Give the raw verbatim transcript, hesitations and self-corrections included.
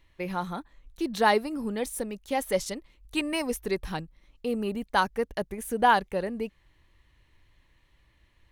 ਰਿਹਾ ਹਾਂ ਕੀ ਡਰਾਈਵਿੰਗ ਹੁਨਰ ਸਮੀਖਿਆ ਸੈਸ਼ਨ ਕਿੰਨੇ ਵਿਸਤ੍ਰਿਤ ਹਨ। ਇਹ ਮੇਰੀ ਤਾਕਤ ਅਤੇ ਸੁਧਾਰ ਕਰਨ ਦੇ